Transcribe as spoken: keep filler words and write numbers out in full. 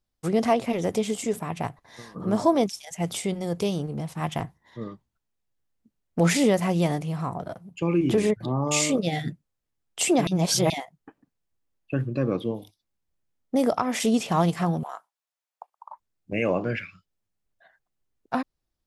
因为他一开始在电视剧发展，我们嗯后面几年才去那个电影里面发展。嗯，我是觉得他演的挺好的，赵丽颖就是去她年，去年还是哪是算什么代表作？那个二十一条，你看过吗？没有啊，那啥？